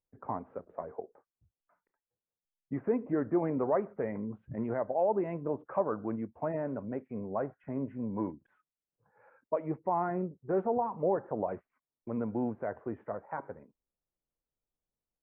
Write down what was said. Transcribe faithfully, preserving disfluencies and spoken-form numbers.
concepts, I hope. You think you're doing the right things and you have all the angles covered when you plan on making life-changing moves. But you find there's a lot more to life when the moves actually start happening.